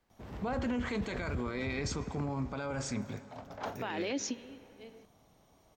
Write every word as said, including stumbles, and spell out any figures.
Va a tener gente a cargo, eh, eso es como en palabras simples. Vale, eh, sí.